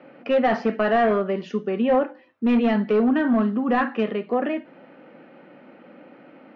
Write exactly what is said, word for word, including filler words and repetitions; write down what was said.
queda separado del superior mediante una moldura que recorre